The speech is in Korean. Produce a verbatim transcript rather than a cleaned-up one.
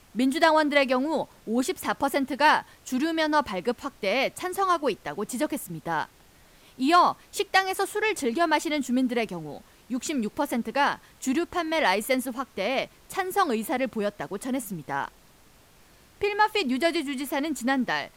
민주당원들의 경우 오십사 퍼센트가 주류면허 발급 확대에 찬성하고 있다고 지적했습니다. 이어 식당에서 술을 즐겨 마시는 주민들의 경우 육십육 퍼센트가 주류 판매 라이센스 확대에 찬성 의사를 보였다고 전했습니다. 필 머피 뉴저지 주지사는 지난달